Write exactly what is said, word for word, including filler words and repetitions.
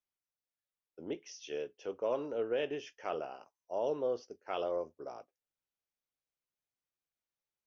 The mixture took on a reddish color, almost the color of blood.